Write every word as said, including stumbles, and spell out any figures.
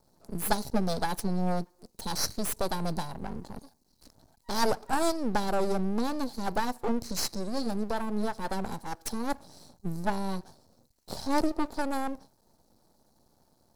زخم معدتون رو تشخیص بدم و درمان کنم. الان برای من هدف اون پیشگیریه، یعنی برم یه قدم عقب‌تر و کاری بکنم